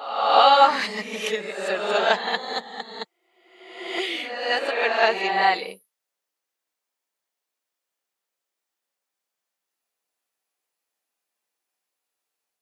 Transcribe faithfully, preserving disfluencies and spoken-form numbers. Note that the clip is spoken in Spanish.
¡Ay, qué desordenada! Está súper fácil, dale.